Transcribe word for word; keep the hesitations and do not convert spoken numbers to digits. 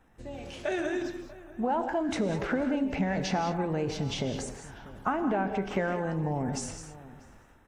Welcome to Improving Parent-Child Relationships. I'm Doctor Carolyn Morse.